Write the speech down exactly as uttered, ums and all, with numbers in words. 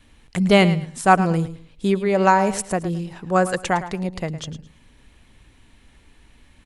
And then, suddenly, he realized that he was attracting attention.